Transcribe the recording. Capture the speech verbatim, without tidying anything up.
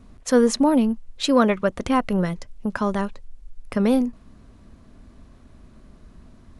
So this morning, she wondered what the tapping meant and called out, "Come in."